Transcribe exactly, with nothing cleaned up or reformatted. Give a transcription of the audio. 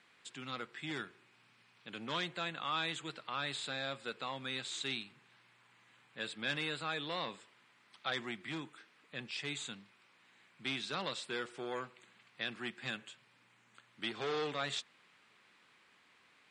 do not appear, and anoint thine eyes with eye salve that thou mayest see. As many as I love, I rebuke and chasten. Be zealous, therefore, and repent. Behold, I